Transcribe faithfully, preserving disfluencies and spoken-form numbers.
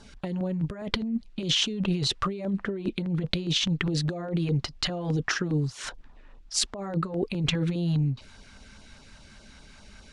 And when Breton issued his peremptory invitation to his guardian to tell the truth, Spargo intervened.